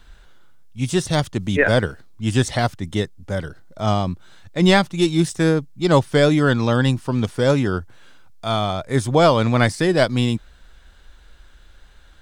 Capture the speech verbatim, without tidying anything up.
You just have to be yeah. better. You just have to get better. Um, and you have to get used to, you know, failure and learning from the failure uh, as well. And when I say that, meaning